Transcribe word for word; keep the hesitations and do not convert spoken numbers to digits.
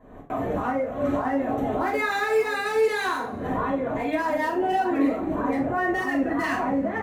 ஐயா இரநூறு எப்ப வந்தாலும்